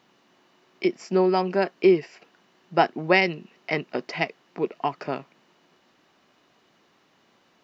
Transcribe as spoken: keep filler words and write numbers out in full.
it's no longer if, but when an attack would occur.